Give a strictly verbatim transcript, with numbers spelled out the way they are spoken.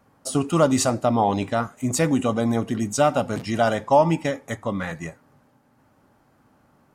La struttura di Santa Monica in seguito venne utilizzata per girare comiche e commedie.